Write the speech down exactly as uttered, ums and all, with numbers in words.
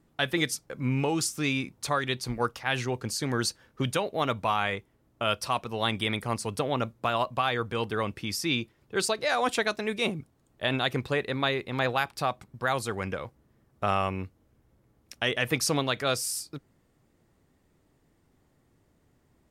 I think it's mostly targeted to more casual consumers who don't want to buy a top-of-the-line gaming console, don't want to buy, buy or build their own P C. They're just like, yeah, I want to check out the new game. And I can play it in my in my laptop browser window. Um, I, I think someone like us...